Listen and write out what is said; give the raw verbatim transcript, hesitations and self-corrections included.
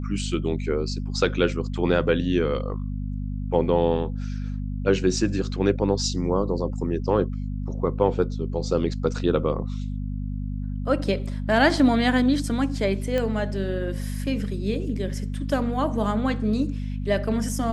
plus. Donc, euh, c'est pour ça que là, je veux retourner à Bali euh, pendant. Là, je vais essayer d'y retourner pendant six mois dans un premier temps et puis, pourquoi pas en fait penser à m'expatrier là-bas. Ok. Alors là, j'ai mon meilleur ami justement qui a été au mois de février. Il est resté tout un mois, voire un mois et demi. Il a commencé son